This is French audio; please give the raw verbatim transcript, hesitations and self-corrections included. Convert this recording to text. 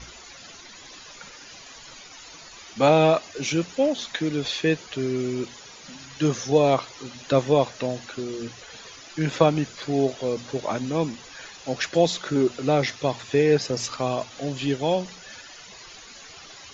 Bah, je pense que le fait euh, de voir, d'avoir donc euh, une famille pour, euh, pour un homme, donc je pense que l'âge parfait, ça sera environ